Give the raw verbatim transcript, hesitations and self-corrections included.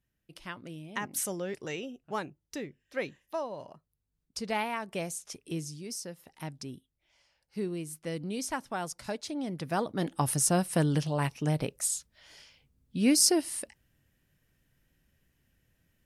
Count me in. Absolutely. One, two, three, four. Today our guest is Yusuf Abdi, who is the New South Wales Coaching and Development Officer for Little Athletics. Yusuf